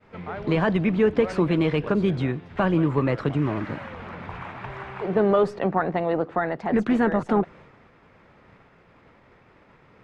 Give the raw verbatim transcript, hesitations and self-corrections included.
Les rats de bibliothèque sont vénérés comme des dieux par les nouveaux maîtres du monde. Le plus important